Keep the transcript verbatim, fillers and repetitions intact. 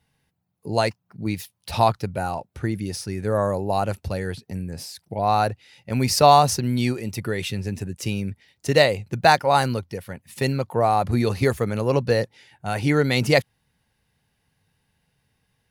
like we've talked about previously, there are a lot of players in this squad, and we saw some new integrations into the team today. The back line looked different. Finn McRobb, who you'll hear from in a little bit, uh, he remains. He actually